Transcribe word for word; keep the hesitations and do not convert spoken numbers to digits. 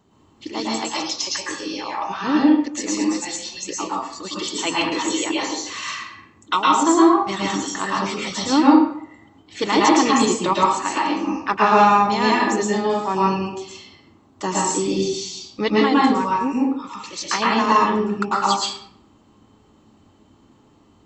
Vielleicht zeige ich Texte ihr auch mal, beziehungsweise ich sie auch so richtig zeigen, wie ich sie jetzt. Außer, während ich gerade so spreche, vielleicht kann ich sie doch zeigen, aber mehr im Sinne von, dass ich mit meinen Worten hoffentlich einladen und